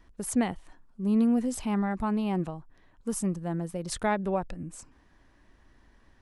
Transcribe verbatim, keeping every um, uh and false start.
The smith, leaning with his hammer upon the anvil, listened to them as they described the weapons.